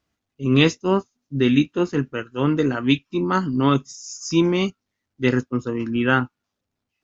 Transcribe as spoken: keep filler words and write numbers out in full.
En estos delitos el perdón de la víctima no exime de responsabilidad.